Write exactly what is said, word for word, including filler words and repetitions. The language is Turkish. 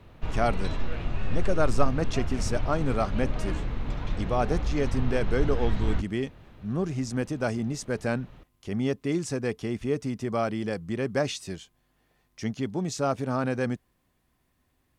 Kârdır. Ne kadar zahmet çekilse aynı rahmettir. İbadet cihetinde böyle olduğu gibi, nur hizmeti dahi nispeten, kemiyet değilse de keyfiyet itibariyle bire beştir. Çünkü bu misafirhanede